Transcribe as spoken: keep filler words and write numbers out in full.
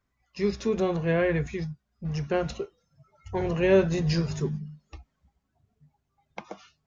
Giusto d'Andrea est le fils du peintre Andrea di Giusto.